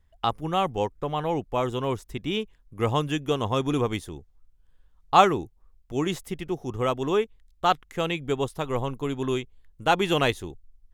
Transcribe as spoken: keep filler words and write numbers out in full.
আপোনাৰ বৰ্তমানৰ উপাৰ্জনৰ স্থিতি গ্ৰহণযোগ্য নহয় বুলি ভাবিছো আৰু পৰিস্থিতিটো শুধৰাবলৈ তাৎক্ষণিক ব্যৱস্থা গ্ৰহণ কৰিবলৈ দাবী জনাইছো।